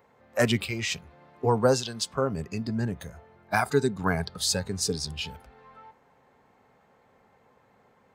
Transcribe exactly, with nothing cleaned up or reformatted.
education, or residence permit in Dominica after the grant of second citizenship.